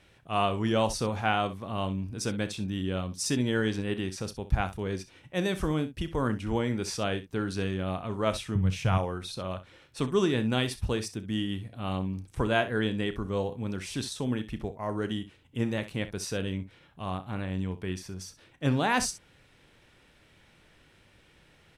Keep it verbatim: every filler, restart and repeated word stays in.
Uh, we also have, um, as I mentioned, the um, sitting areas and A D A accessible pathways. And then for when people are enjoying the site, there's a, uh, a restroom with showers. Uh, so really a nice place to be um, for that area in Naperville when there's just so many people already in that campus setting uh, on an annual basis. And last,